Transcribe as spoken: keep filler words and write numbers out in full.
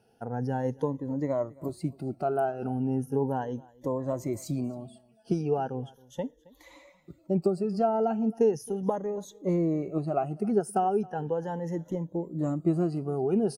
raya de todo, empiezan a llegar prostitutas, ladrones, drogadictos, asesinos, jíbaros, ¿sí? Entonces ya la gente de estos barrios, eh, o sea, la gente que ya estaba habitando allá en ese tiempo, ya empieza a decir, bueno, bueno